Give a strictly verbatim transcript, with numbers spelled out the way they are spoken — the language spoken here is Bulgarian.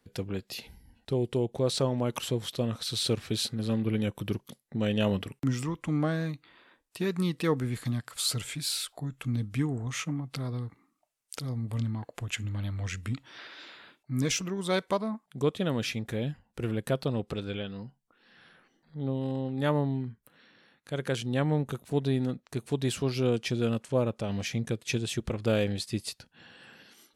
таблети. То от този клас само Microsoft останаха с Surface. Не знам дали някой друг. Май няма друг. Между другото, май тия дни и те обявиха някакъв Surface, който не бил лош, ама трябва да, трябва да му върне малко повече внимание, може би. Нещо друго за iPad-а? Готина машинка е. Привлекателно определено. Но нямам как да кажа, нямам какво да, и, какво да изложа, че да натваря тази машинка, че да си оправдая инвестицията.